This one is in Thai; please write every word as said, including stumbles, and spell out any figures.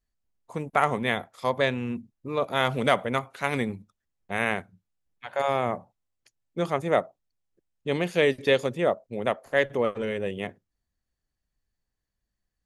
คุณตาผมเนี่ยเขาเป็นโรอ่าหูดับไปเนาะข้างหนึ่งอ่าแล้วก็ด้วยความที่แบบยังไม่เคยเจอคนที่แบบหูดับใกล้ตัวเลยอะไรเงี้ย